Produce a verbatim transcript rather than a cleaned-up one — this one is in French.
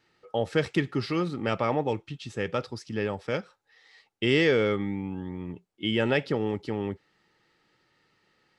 en faire quelque chose, mais apparemment dans le pitch, il ne savait pas trop ce qu'il allait en faire. Et il euh, y en a qui ont, qui ont